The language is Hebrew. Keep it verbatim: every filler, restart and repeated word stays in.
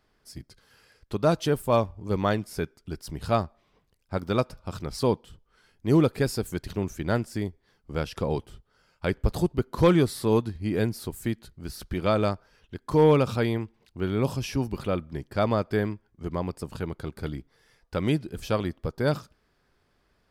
תודעת שפע ומיינדסט לצמיחה, הגדלת הכנסות, ניהול הכסף ותכנון פיננסי והשקעות. ההתפתחות בכל יסוד היא אינסופית וספירלה לכל החיים, וללא חשוב בכלל בני כמה אתם ומה מצבכם הכלכלי. תמיד אפשר להתפתח